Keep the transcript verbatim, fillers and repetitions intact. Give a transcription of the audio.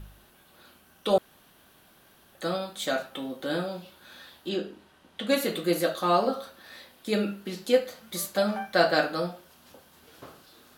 Тон чартудың. И түгезе-түгезе қалық, кем білтет пистың тадардың